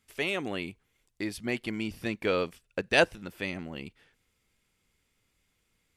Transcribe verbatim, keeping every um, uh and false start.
family is making me think of A Death in the Family.